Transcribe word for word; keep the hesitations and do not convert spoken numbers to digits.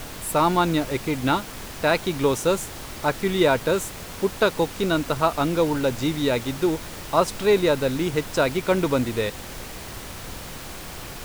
ಸಾಮಾನ್ಯ echidna, Tachyglossus, aculeatus ಪುಟ್ಟ ಕೊಕ್ಕಿನಂತಹ ಅಂಗವುಳ್ಳ ಜೀವಿಯಾಗಿದ್ದು ಆಸ್ಟ್ರೇಲಿಯಾದಲ್ಲಿ ಹೆಚ್ಚಾಗಿ ಕಂಡುಬಂದಿದೆ.